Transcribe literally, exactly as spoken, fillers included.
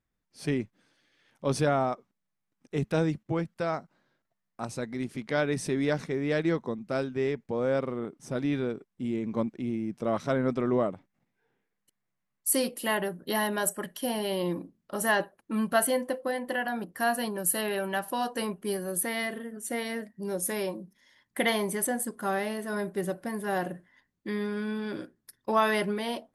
Sí, o sea, estás dispuesta a sacrificar ese viaje diario con tal de poder salir y, encon- y trabajar en otro lugar. Sí, claro. Y además porque, o sea, un paciente puede entrar a mi casa y no se ve una foto y empieza a hacer, no sé, creencias en su cabeza o empieza a pensar, mm, o a verme